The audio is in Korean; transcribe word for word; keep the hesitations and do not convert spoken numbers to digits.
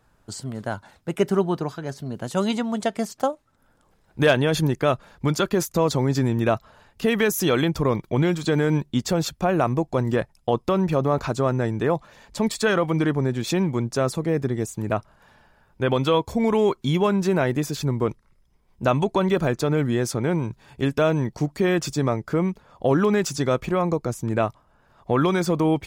좋습니다. 몇 개 들어보도록 하겠습니다. 정희진 문자캐스터. 네, 안녕하십니까. 문자캐스터 정희진입니다. 케이비에스 열린토론 오늘 주제는 이천십팔 남북관계 어떤 변화 가져왔나인데요. 청취자 여러분들이 보내주신 문자 소개해드리겠습니다. 네, 먼저 콩으로 이원진 아이디 쓰시는 분. 남북관계 발전을 위해서는 일단 국회의 지지만큼 언론의 지지가 필요한 것 같습니다. 언론에서도